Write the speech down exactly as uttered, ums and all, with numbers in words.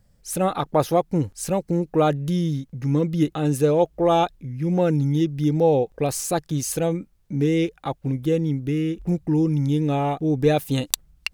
Sran akpasuakun, sran kun kula di juman bie, anzɛ ɔkula yuma ninye bie mɔ kula saki sran me akunujɛ nin be kunklo ninye ŋa o be afiɛn.